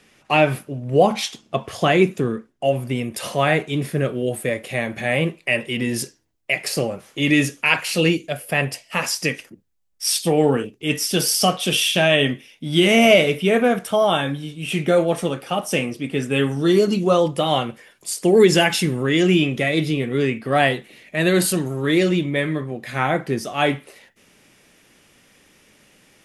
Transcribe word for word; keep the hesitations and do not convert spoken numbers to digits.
I've watched a playthrough of the entire Infinite Warfare campaign, and it is excellent. It is actually a fantastic story. It's just such a shame. Yeah, if you ever have time, you, you should go watch all the cutscenes because they're really well done. The story is actually really engaging and really great, and there are some really memorable characters. I